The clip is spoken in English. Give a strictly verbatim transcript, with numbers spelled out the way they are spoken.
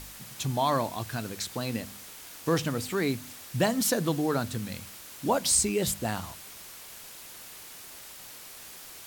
tomorrow I'll kind of explain it. Verse number three, then said the Lord unto me, what seest thou?